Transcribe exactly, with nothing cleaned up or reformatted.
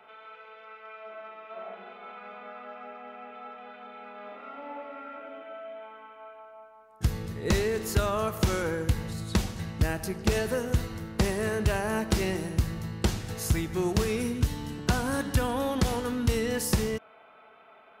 It's our first night together, and I can't sleep a wink. I don't wanna miss it.